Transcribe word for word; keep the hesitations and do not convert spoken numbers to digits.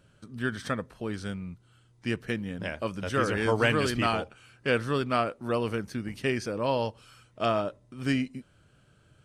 You're just trying to poison the opinion yeah, of the jury. These are horrendous it's really people. Not, yeah, it's really not relevant to the case at all. Uh, the